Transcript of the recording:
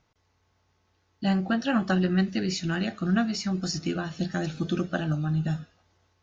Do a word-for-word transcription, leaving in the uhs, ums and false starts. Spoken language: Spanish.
La encuentra notablemente visionaria con una visión positiva acerca del futuro para la humanidad.